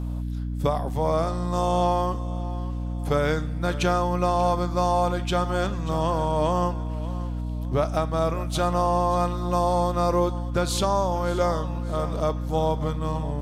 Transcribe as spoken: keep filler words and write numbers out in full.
فاعف عنا فإنك أولى بذلك منا وأمرتنا أن لا نرد سائلا عن أبوابنا